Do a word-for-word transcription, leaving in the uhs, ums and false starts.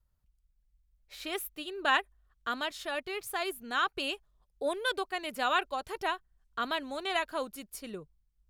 শেষ তিনবার আমার শার্টের সাইজ না পেয়ে অন্য দোকানে যাওয়ার কথাটা আমার মনে রাখা উচিত ছিল।